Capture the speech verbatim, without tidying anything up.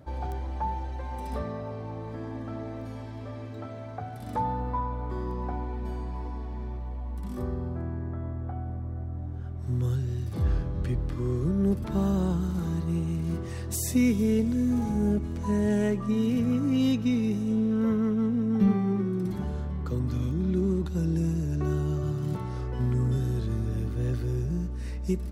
මල් පිපුණු පාරේ සිහින පැගී ගින් කඳුළු ගලලා නුවර වැව